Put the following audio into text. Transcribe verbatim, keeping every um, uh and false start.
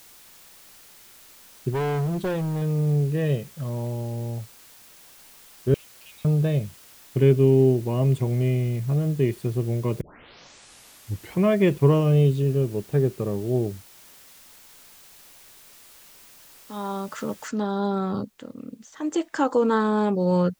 지금 혼자 있는 게, 어, 외롭긴 한데, 그래도 마음 정리하는 데 있어서 뭔가 뭐 편하게 돌아다니지를 못하겠더라고. 아, 그렇구나. 좀 산책하거나 뭐